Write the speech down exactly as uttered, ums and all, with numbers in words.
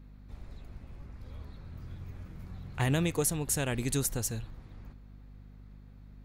అయినా మీకోసం ఒకసారి అడిగి చూస్తా సార్.